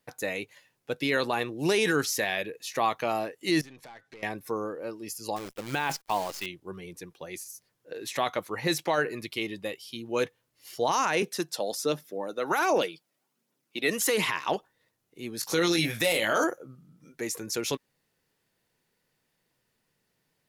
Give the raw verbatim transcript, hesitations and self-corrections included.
day. But the airline later said Straka is in fact banned for at least as long as the mask policy remains in place. Uh, Straka, for his part, indicated that he would fly to Tulsa for the rally. He didn't say how. He was clearly there based on social